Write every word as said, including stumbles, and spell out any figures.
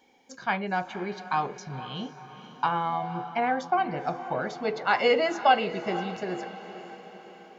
was kind enough to reach out to me. Um, and I responded, of course, which I, it is funny because you said this